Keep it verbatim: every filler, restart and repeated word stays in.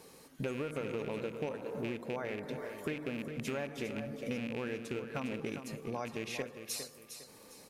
The river below the port required frequent dredging in order to accommodate larger ships.